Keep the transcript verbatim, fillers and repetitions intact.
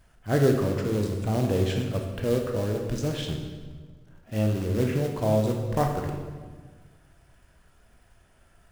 Agriculture was the foundation of territorial possession and the original cause of property.